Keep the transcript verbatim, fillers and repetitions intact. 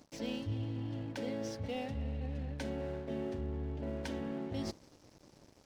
See this girl.